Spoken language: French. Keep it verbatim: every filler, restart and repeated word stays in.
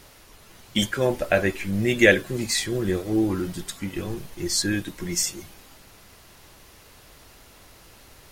Il campe avec une égale conviction les rôles de truand et ceux de policier.